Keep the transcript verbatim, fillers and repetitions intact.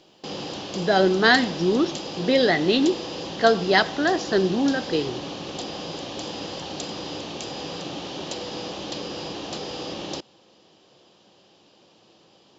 Del mal just ve l'anell que el diable s'enduu la pell.